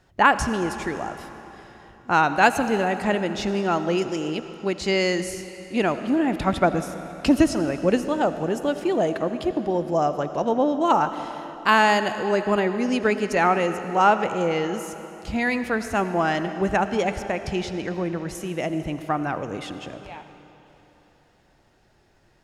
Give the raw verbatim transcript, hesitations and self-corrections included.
That to me is true love. Um, that's something that I've kind of been chewing on lately, which is, you know, you and I have talked about this consistently, like, what is love? What does love feel like? Are we capable of love? Like, blah, blah, blah, blah, blah. And like, when I really break it down is love is caring for someone without the expectation that you're going to receive anything from that relationship. Yeah.